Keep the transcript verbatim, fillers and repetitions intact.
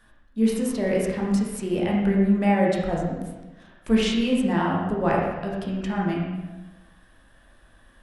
Your sister is come to see and bring you marriage presents, for she is now the wife of King Charming."